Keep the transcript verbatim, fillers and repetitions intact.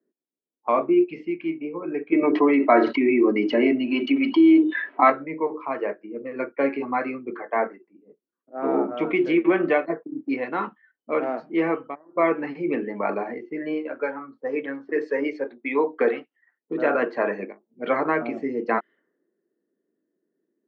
Hobby किसी की भी हो लेकिन वो थोड़ी पॉजिटिव ही होनी चाहिए। निगेटिविटी आदमी को खा जाती है, हमें लगता है कि हमारी उम्र घटा देती है। हाँ तो हाँ, चूंकि सही। जीवन ज्यादा कीमती है ना, और हाँ यह बार बार नहीं मिलने वाला है, इसीलिए अगर हम सही ढंग से सही सदुपयोग करें तो ज्यादा हाँ अच्छा रहेगा। रहना हाँ। किसे है जान।